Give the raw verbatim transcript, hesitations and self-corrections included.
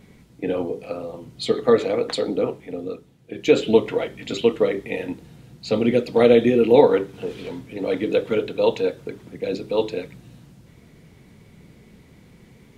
You know, um, certain cars have it and certain don't. You know, the, it just looked right. It just looked right, and somebody got the bright idea to lower it. You know, I give that credit to Beltec, the, the guys at Beltec.